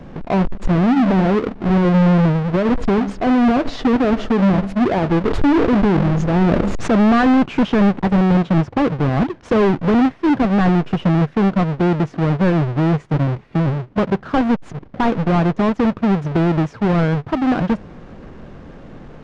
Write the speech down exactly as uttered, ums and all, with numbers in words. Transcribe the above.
often by well-meaning relatives on what should or should not be added to a baby's diet. So malnutrition, as I mentioned, is quite broad. So when you think of malnutrition, you think of babies who are very wasted and thin. But because it's quite broad, it also includes babies who are probably not just